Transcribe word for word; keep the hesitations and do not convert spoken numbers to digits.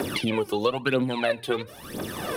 team with a little bit of momentum.